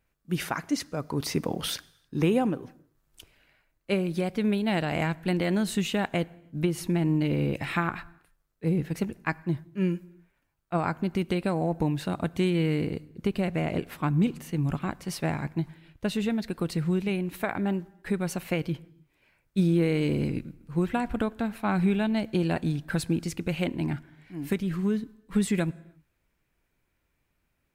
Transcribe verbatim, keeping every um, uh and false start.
vi faktisk bør gå til vores læger med? Øh, ja, det mener jeg, der er. Blandt andet synes jeg, at hvis man øh, har øh, for eksempel akne, mm. og akne det dækker over bumser, og det, det kan være alt fra mild til moderat til svær akne, der synes jeg, man skal gå til hudlægen, før man køber sig fattig i øh, hudplejeprodukter fra hylderne eller i kosmetiske behandlinger. Mm. Fordi hud, hudsygdom